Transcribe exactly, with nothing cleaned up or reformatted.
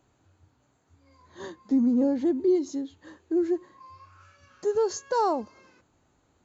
ты меня уже бесишь уже ты достал